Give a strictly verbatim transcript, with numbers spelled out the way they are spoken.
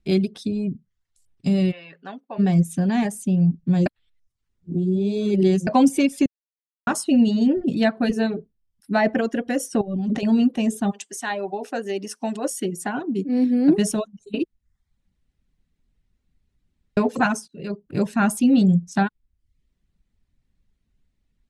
Ele que é, não começa, né? Assim, mas beleza. É como se faço em mim e a coisa vai para outra pessoa. Não tem uma intenção, tipo assim, ah, eu vou fazer isso com você, sabe? A Uhum. pessoa deixa, eu faço, eu, eu faço em mim, sabe?